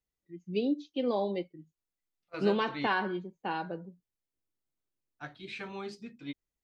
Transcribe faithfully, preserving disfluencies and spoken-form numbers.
vinte quilômetros, numa trilha. Tarde de sábado. Aqui chamam isso de trilha.